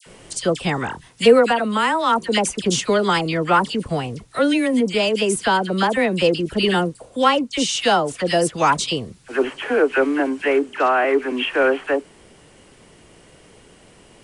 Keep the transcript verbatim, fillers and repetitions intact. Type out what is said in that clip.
Still camera. They were about a mile off the Mexican shoreline near Rocky Point. Earlier in the day, they saw the mother and baby putting on quite the show for those watching. There was two of them, and they dive and show us that